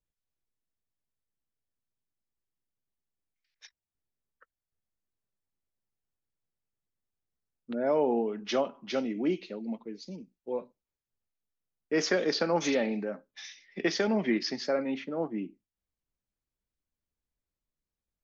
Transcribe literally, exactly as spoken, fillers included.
Não é o Jo- Johnny Wick, alguma coisa assim? Pô, esse, esse eu não vi ainda. Esse eu não vi, sinceramente não vi.